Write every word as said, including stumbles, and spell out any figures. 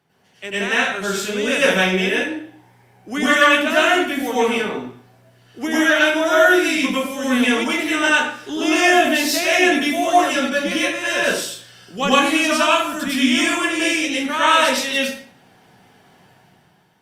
and that person live. Amen? We are undone before Him. We are unworthy before Him. We cannot live and stand before Him. But get this. What He has offered to you and me in Christ is